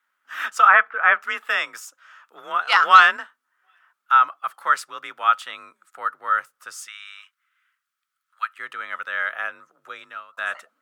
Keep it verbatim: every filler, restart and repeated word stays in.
So I have th- I have three things. One, yeah. one um, of course, we'll be watching Fort Worth to see what you're doing over there, and we know that